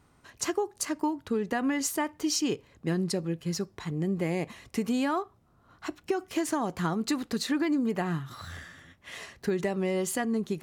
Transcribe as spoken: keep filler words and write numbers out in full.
차곡차곡 돌담을 쌓듯이 면접을 계속 봤는데 드디어 합격해서 다음 주부터 출근입니다. 돌담을 쌓는 기간